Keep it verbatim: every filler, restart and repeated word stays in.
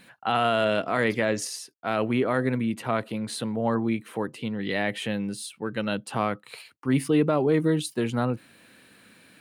Uh, all right, guys. Uh, we are going to be talking some more Week fourteen reactions. We're going to talk briefly about waivers. There's not a